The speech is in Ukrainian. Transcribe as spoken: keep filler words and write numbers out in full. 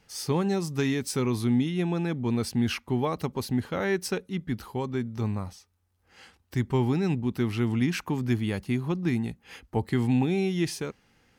Соня, здається, розуміє мене, бо насмішкувато посміхається і підходить до нас. Ти повинен бути вже в ліжку в дев'ятій годині, поки вмиєшся,